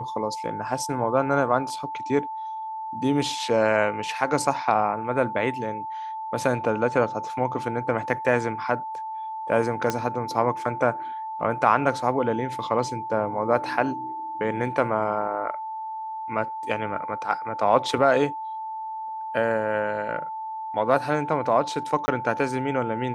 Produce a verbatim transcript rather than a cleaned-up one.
خلاص، لان حاسس ان الموضوع ان انا يبقى عندي صحاب كتير دي مش آه، مش حاجه صح على المدى البعيد. لان مثلا انت دلوقتي لو اتحطيت في موقف ان انت محتاج تعزم حد، تعزم كذا حد من صحابك، فانت لو انت عندك صحاب قليلين فخلاص انت الموضوع اتحل بان انت ما ما ت- يعني ما ما تع- ما تقعدش بقى ايه، آه، موضوع اتحل ان انت ما تقعدش تفكر انت هتعزم مين ولا مين.